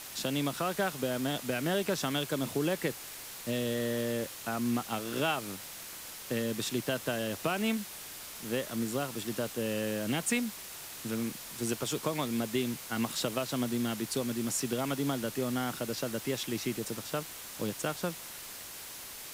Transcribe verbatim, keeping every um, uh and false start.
שנים אחר כך, באמר... באמריקה, שאמריקה מחולקת, אה, המערב אה, בשליטת היפנים, והמזרח בשליטת אה, הנאצים, ו... וזה פשוט, קודם כל מדהים, המחשבה שם מדהימה, הביצוע מדהים, הסדרה מדהימה, לדעתי עונה חדשה, לדעתי השלישית יוצאת עכשיו, או יצא עכשיו,